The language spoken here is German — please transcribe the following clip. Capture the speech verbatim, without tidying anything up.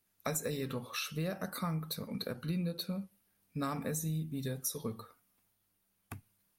Als er jedoch schwer erkrankte und erblindete, nahm er sie wieder zurück.